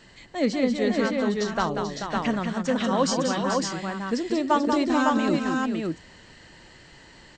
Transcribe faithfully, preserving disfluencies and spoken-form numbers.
那有些人觉得他都知道了，他看到他真的好喜欢，好喜欢他，可是对方对他没有他没有。